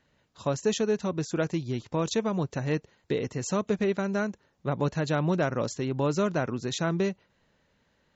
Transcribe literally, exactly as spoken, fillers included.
خواسته شده تا به صورت یکپارچه و متحد به اعتصاب بپیوندند و با تجمع در راستای بازار در روز شنبه